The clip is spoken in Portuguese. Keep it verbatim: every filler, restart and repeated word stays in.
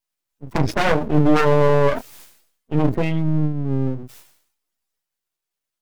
Futsal, ele, é, ele tem